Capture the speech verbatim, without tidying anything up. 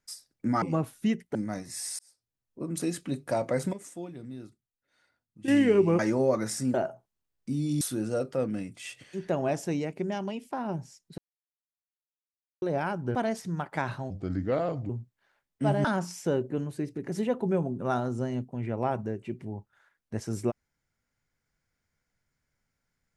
Mas, Uma fita. mas eu não sei explicar, parece uma folha mesmo, Ih, é de uma maior assim. fita. Isso, exatamente. Então, essa aí é a que minha mãe faz. Oleada. Parece macarrão, tá ligado? Parece Uhum. massa, que eu não sei explicar. Você já comeu lasanha congelada? Tipo, dessas